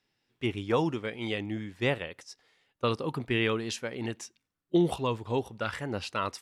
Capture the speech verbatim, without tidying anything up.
periode waarin jij nu werkt, dat het ook een periode is waarin het ongelooflijk hoog op de agenda staat